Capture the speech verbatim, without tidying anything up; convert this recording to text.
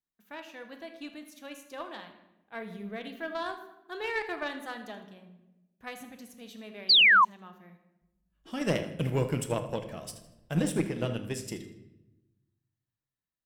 Refresher with a Cupid's Choice donut. Are you ready for love? America runs on Dunkin'. Price and participation may vary. Limited time offer. Hi there, and welcome to our podcast. And this week at London Visited,